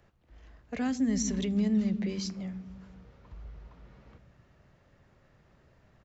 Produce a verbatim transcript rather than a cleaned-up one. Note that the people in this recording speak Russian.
разные современные песни